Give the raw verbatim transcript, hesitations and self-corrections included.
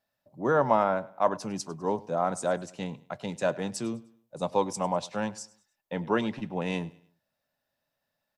where are my opportunities for growth that honestly I just can't, I can't tap into as I'm focusing on my strengths and bringing people in